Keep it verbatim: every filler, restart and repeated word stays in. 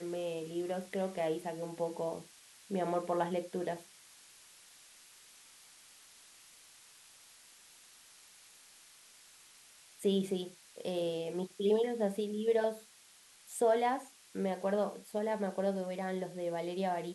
leerme libros, creo que ahí saqué un poco mi amor por las lecturas. Sí, sí. Eh, mis primeros así libros solas, me acuerdo, solas me acuerdo que eran los de Valeria Baritas.